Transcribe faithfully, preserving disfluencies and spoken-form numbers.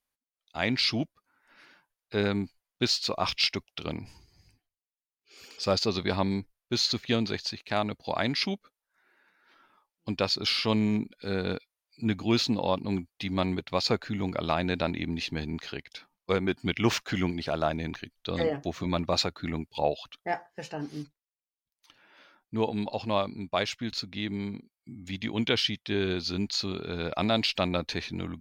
Einschub ähm, bis zu acht Stück drin. Das heißt also, wir haben bis zu vierundsechzig Kerne pro Einschub. Und das ist schon äh, eine Größenordnung, die man mit Wasserkühlung alleine dann eben nicht mehr hinkriegt. Oder mit, mit Luftkühlung nicht alleine hinkriegt, ja, ja. wofür man Wasserkühlung braucht. Ja, verstanden. Nur um auch noch ein Beispiel zu geben, wie die Unterschiede sind zu äh, anderen Standardtechnologien.